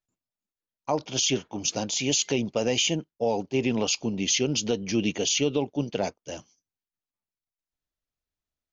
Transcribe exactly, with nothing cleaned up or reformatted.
Altres circumstàncies que impedeixen o alterin les condicions d'adjudicació del contracte.